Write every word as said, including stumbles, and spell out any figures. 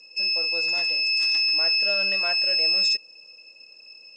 purpose માટે માત્ર અને માત્ર ડેમોન્સ્ટ્રેશન